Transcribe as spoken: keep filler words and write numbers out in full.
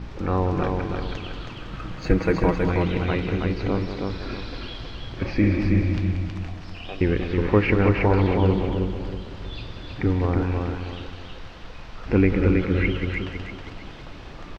No, no, no. Since I got my enlightenment stuff, it's easy. Anyway, before she ran follow do my the link in the link in the description.